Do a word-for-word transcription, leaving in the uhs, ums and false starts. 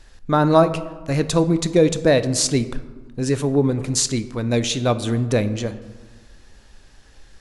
Manlike, they had told me to go to bed and sleep, as if a woman can sleep when those she loves are in danger.